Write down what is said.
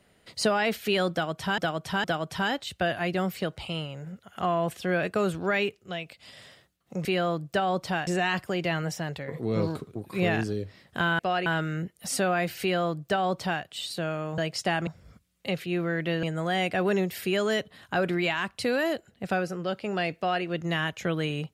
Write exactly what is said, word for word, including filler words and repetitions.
So I feel dull touch, dull touch, dull touch, but I don't feel pain all through. It goes right, like, I feel dull touch exactly down the center. Well, c- crazy. Yeah. Uh, body. Um. So I feel dull touch. So like stabbing. If you were to in the leg, I wouldn't feel it. I would react to it. If I wasn't looking, my body would naturally